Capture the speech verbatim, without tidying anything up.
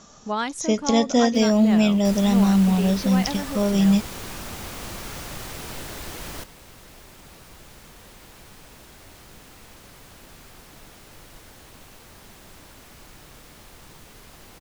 Se trata de un melodrama amoroso entre jóvenes.